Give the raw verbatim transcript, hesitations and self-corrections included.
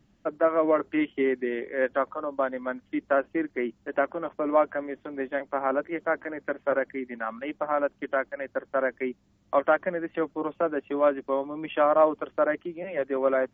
دغه وړ پیښې د ټاکنو باندې منفي تاثیر کوي. د ټاکنو خپلواک کمیسیون د جنګ په حالت کې ټاکنې تر سره کوي، د نامنۍ په حالت کې ټاکنې تر سره کوي او ټاکنې د یو پروسه د چې واځي په عمومي شاهراو تر سره کیږي یا د ولایت